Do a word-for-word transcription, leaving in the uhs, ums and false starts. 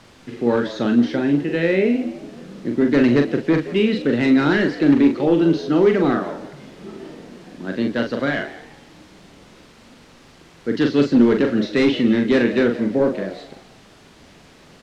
For sunshine today. I think we're going to hit the fifties, but hang on, it's going to be cold and snowy tomorrow. I think that's a fact. But just listen to a different station and get a different forecast.